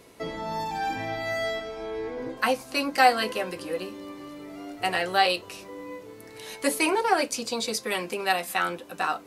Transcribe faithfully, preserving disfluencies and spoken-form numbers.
I think I like ambiguity, and I like... The thing that I like teaching Shakespeare, and the thing that I found about